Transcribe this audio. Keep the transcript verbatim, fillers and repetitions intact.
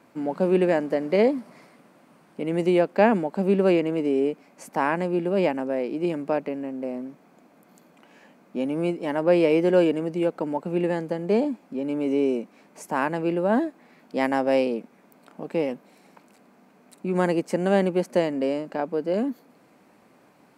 ముఖ విలువ ఎంత అంటే ఎనిమిది యొక్క ముఖ విలువ ఎనిమిది, స్థాన విలువ ఎనభై. ఇది ఇంపార్టెంట్ అండి. ఎనిమిది ఎనభై ఐదులో ఎనిమిది యొక్క ముఖ విలువ ఎంత అండి? ఎనిమిది, స్థాన విలువ ఎనభై. ఓకే, ఇవి మనకి చిన్నవి అనిపిస్తాయండి, కాకపోతే